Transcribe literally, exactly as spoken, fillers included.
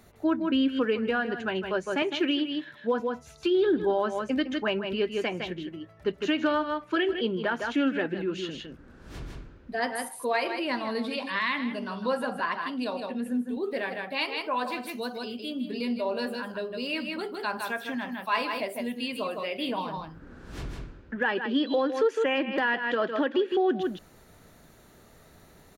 could be for India in the twenty-first century was what steel was in the twentieth century, the trigger for an industrial revolution. That's quite the analogy, and the numbers are backing the optimism too. There are ten projects worth eighteen billion dollars underway with construction and five facilities already on. Right. He also said that uh, thirty-four